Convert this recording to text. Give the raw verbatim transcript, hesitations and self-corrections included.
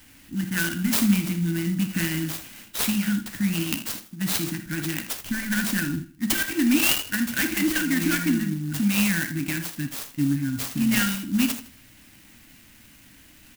without this amazing woman because she helped create the She-Said Project. Carrie Russo, you're talking to me? I'm, I can tell you're talking to me or the guest that's in the house. You know, we